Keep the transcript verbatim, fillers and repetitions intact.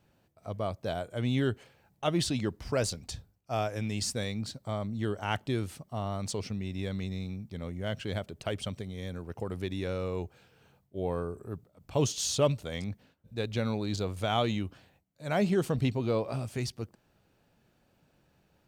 about that. I mean, you're obviously you're present uh, in these things. Um, you're active on social media, meaning, you know, you actually have to type something in or record a video or, or post something that generally is of value. And I hear from people go, oh, Facebook,